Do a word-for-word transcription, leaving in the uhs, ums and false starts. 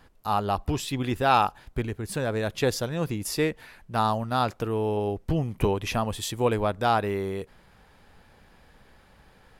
alla possibilità per le persone di avere accesso alle notizie. Da un altro punto, diciamo, se si vuole guardare